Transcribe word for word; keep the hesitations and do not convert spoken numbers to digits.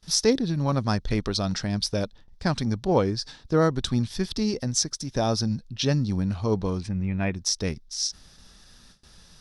stated in one of my papers on tramps that, counting the boys, there are between fifty and sixty thousand genuine hobos in the United States.